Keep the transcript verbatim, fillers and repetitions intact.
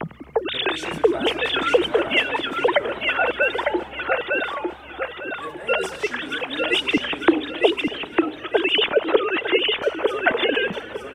This is a class. This is a class. This is true. This is true.